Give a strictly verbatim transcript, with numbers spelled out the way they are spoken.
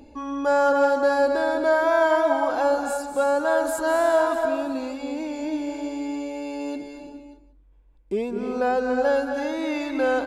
ثم رددناه أسفل سافلين إلا الذين